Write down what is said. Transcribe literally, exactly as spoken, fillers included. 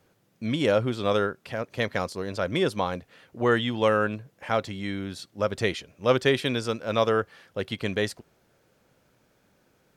Mia, who's another camp counselor inside Mia's mind, where you learn how to use levitation. Levitation is an, another, like you can basically